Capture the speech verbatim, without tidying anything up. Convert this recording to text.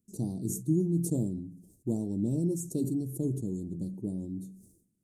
car is doing a turn while a man is taking a photo in the background.